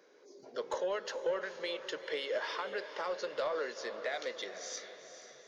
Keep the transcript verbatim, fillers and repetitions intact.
The court ordered me to pay a hundred thousand dollars in damages.